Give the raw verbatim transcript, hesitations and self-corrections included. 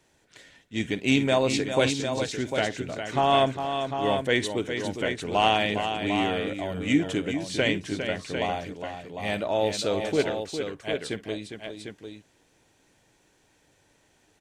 You can email us at questions at truth factor dot com. We're on Facebook at Truth Factor Live. We are on YouTube at the same Truth Factor Live. And also Twitter at simply